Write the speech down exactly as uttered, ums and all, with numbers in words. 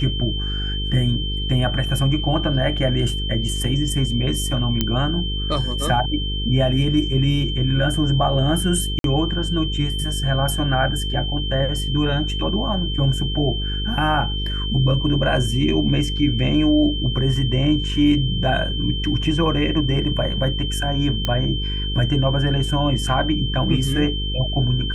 tipo, tem, tem a prestação de conta, né? Que ali é de seis em seis meses, se eu não me engano, Aham. sabe? E ali ele, ele, ele lança os balanços e outras notícias relacionadas que acontecem durante todo o ano. Que vamos supor, ah, o Banco do Brasil, mês que vem, o, o presidente, da, o, o tesoureiro dele vai, vai ter que sair, vai, vai ter novas eleições, sabe? Então, isso Uhum. é, é um comunicado